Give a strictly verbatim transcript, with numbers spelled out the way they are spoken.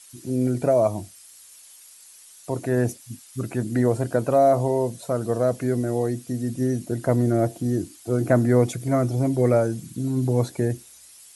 en el trabajo, porque, es- porque vivo cerca del trabajo, salgo rápido, me voy, ti, ti, ti, el camino de aquí, en cambio ocho kilómetros en bola, en un bosque.